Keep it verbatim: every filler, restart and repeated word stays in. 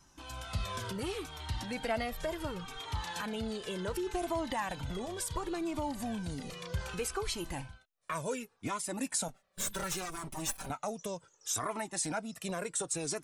My, vyprané v Pervolu. A nyní i nový Pervol Dark Bloom s podmanivou vůní. Vyzkoušejte. Ahoj, já jsem Rixo. Zdražila vám pojistka na auto? Srovnejte si nabídky na rixo tečka cé zet